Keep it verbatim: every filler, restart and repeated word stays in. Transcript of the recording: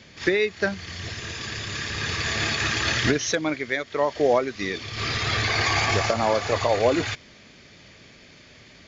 feita. Vê se semana que vem eu troco o óleo dele. Já está na hora de trocar o óleo.